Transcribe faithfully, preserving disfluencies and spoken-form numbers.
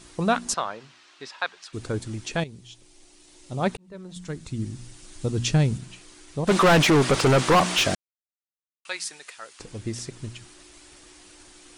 From that time, his habits were totally changed, and I can demonstrate to you that the change, not a gradual but an abrupt change, placed in the character of his signature.